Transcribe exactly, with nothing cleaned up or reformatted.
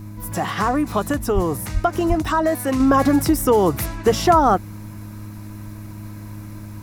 to Harry Potter tours, Buckingham Palace and Madame Tussauds, the Shard,